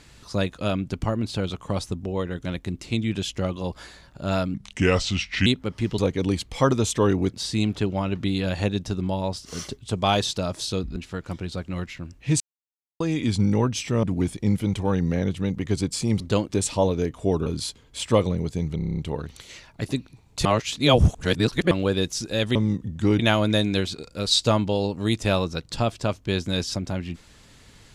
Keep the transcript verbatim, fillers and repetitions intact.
Looks like um, department stores across the board are going to continue to struggle. Um, Gas is cheap, but people like at least part of the story would seem to want to be uh, headed to the malls to, to buy stuff. So for companies like Nordstrom, his is Nordstrom with inventory management, because it seems don't this holiday quarter is struggling with inventory. I think. You know, with it's every um, good now and then there's a stumble. Retail is a tough, tough business. Sometimes you